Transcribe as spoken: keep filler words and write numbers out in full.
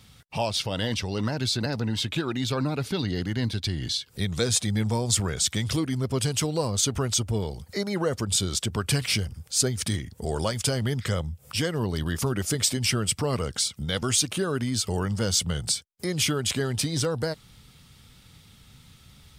Haas Financial and Madison Avenue Securities are not affiliated entities. Investing involves risk, including the potential loss of principal. Any references to protection, safety, or lifetime income generally refer to fixed insurance products, never securities or investments. Insurance guarantees are backed.